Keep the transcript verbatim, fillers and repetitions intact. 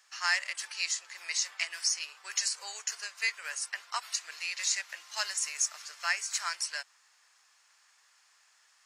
Higher Education Commission N O C, which is owed to the vigorous and optimal leadership and policies of the Vice-Chancellor